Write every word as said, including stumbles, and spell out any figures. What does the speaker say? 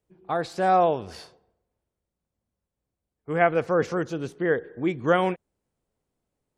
ourselves who have the first fruits of the Spirit. We groan